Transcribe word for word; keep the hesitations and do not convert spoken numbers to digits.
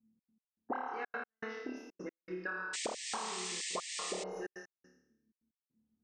Jedoch